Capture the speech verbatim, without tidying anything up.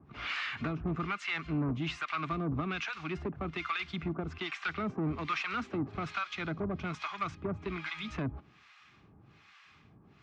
Dalsze informacje. Dziś zaplanowano dwa mecze dwudziestej czwartej kolejki piłkarskiej Ekstraklasy. Od osiemnastej trwa starcie Rakowa Częstochowa z Piastem Gliwice.